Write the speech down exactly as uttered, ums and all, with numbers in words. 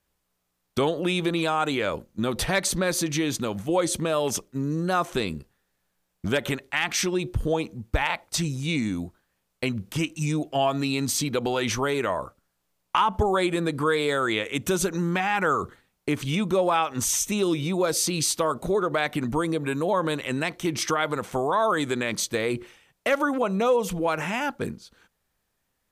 Don't leave any audio. No text messages, no voicemails, nothing that can actually point back to you and get you on the N C double A's radar. Operate in the gray area. It doesn't matter if you go out and steal U S C star quarterback and bring him to Norman and that kid's driving a Ferrari the next day. Everyone knows what happens.